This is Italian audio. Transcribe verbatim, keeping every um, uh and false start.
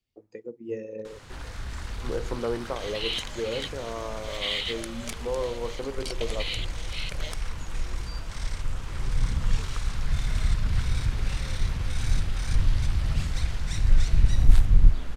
te capire è fondamentale la perseveranza che ho sempre pensato troppo.